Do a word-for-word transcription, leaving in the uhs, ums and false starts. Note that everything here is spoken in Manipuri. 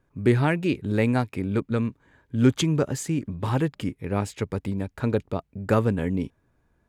ꯕꯤꯍꯥꯔꯒꯤ ꯂꯩꯉꯥꯛꯀꯤ ꯂꯨꯞꯂꯝ ꯂꯨꯆꯤꯡꯕ ꯑꯁꯤ ꯚꯥꯔꯠꯀꯤ ꯔꯥꯁꯇ꯭ꯔꯄꯇꯤꯅ ꯈꯟꯒꯠꯄ ꯒꯚꯔꯅꯔꯅꯤ꯫